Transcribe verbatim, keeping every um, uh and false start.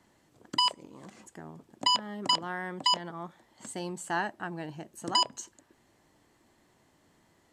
Let's see, let's go time, alarm, channel, same set. I'm going to hit select.